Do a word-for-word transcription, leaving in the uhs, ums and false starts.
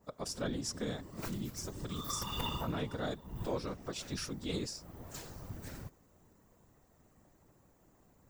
австралийская певица Фриц. Она играет тоже почти шугейз.